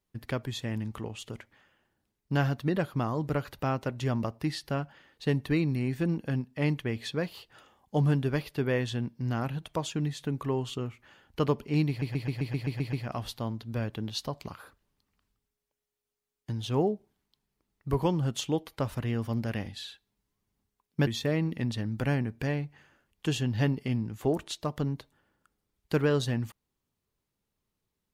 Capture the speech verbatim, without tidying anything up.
het Kapucijnenklooster. Na het middagmaal bracht pater Giambattista zijn twee neven een eindweegs weg om hun de weg te wijzen naar het Passionistenklooster, dat op enige afstand buiten de stad lag. En zo begon het slottafereel van de reis. Met Kapucijn in zijn bruine pij, tussen hen in voortstappend, terwijl zijn